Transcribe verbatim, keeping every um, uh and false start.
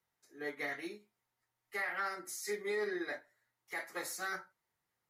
Le Gary, quarante-six mille quatre cents.